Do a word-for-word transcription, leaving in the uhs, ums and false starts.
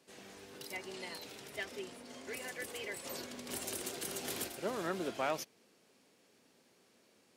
Tagging now. Southeast. three hundred meters. I don't remember the bile...